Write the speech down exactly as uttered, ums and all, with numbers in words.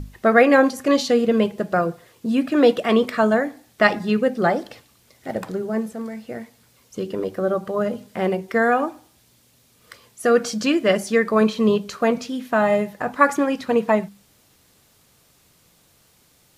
But right now I'm just going to show you to make the bow. You can make any color that you would like. I had a blue one somewhere here. So you can make a little boy and a girl. So to do this, you're going to need twenty-five, approximately twenty-five.